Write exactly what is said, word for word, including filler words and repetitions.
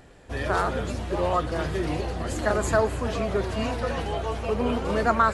Tá, de droga. Esse cara saiu fugido aqui, todo mundo com medo da massa.